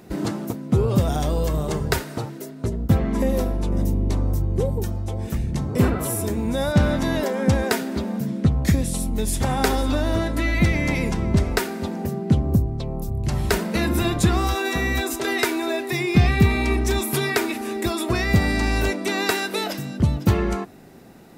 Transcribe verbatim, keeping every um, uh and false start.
It's another Christmas holiday. It's a joyous thing. Let the angels sing, 'cause we're together.